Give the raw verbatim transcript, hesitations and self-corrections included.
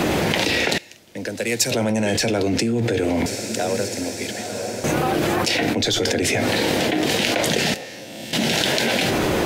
Me encantaría echar la mañana de charla contigo, pero ahora tengo que irme. Mucha suerte, Alicia.